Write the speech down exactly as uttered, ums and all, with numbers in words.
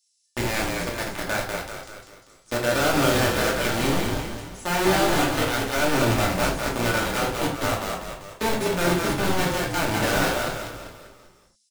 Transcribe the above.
Saudara melihat ini, saya masih akan membahas kebenaran Alkitab yang dibantu mengajar Anda